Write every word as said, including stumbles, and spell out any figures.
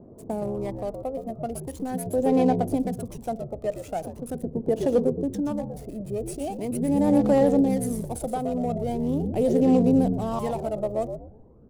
są jako odpowiedź na holistyczne spojrzenie na pacjenta z cukrzycą typu pierwszego. Cukrzyca typu pierwszego dotyczy nowych i dzieci, więc generalnie kojarzone jest z osobami młodymi, a jeżeli mówimy o wielochorobowości,